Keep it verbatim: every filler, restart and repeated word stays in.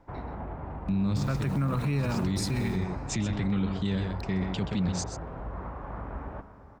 No sé. La tecnología. Sí, sí, la tecnología, ¿qué, qué opinas?